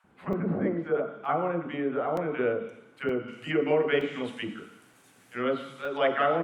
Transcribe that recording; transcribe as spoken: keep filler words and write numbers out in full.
One of the things that I wanted to be is I wanted to, to be a motivational speaker. You know, it's like I wanted